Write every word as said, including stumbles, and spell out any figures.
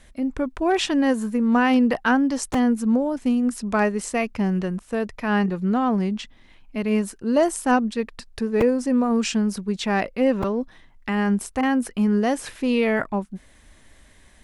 In proportion as the mind understands more things by the second and third kind of knowledge, it is less subject to those emotions which are evil and stands in less fear of